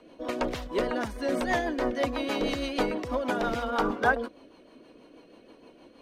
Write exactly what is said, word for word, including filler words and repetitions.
یه لحظه زندگی کنم.